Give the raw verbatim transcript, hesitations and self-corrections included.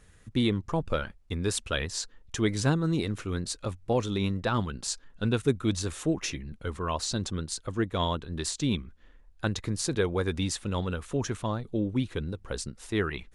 be improper, in this place, to examine the influence of bodily endowments and of the goods of fortune over our sentiments of regard and esteem, and to consider whether these phenomena fortify or weaken the present theory.